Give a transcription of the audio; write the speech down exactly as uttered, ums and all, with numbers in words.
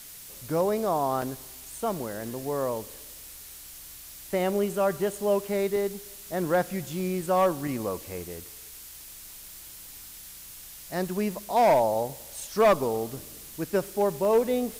going on somewhere in the world. Families are dislocated and refugees are relocated. And we've all struggled with the foreboding